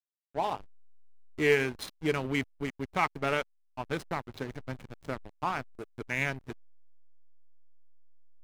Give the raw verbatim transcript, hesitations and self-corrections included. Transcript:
lot is, you know, we've, we, we've talked about it on this conversation, mentioned it several times, that demand